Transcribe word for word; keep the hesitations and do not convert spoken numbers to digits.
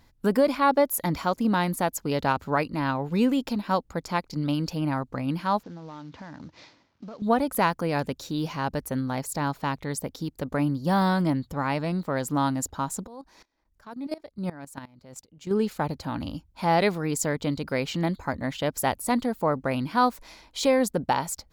The good habits and healthy mindsets we adopt right now really can help protect and maintain our brain health in the long term. But what exactly are the key habits and lifestyle factors that keep the brain young and thriving for as long as possible? Cognitive neuroscientist Julie Frattoni, head of research integration and partnerships at Center for Brain Health, shares the best,